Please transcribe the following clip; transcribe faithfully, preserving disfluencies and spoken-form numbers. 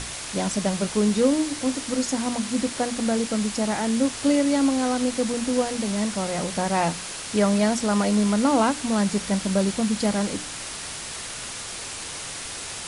yang sedang berkunjung untuk berusaha menghidupkan kembali pembicaraan nuklir yang mengalami kebuntuan dengan Korea Utara. Pyongyang selama ini menolak melanjutkan kembali pembicaraan itu.